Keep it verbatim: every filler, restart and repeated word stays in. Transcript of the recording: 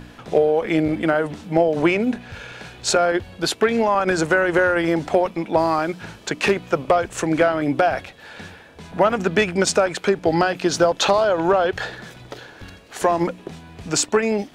or in, you know, more wind. So the spring line is a very, very important line to keep the boat from going back. One of the big mistakes people make is they'll tie a rope from the spring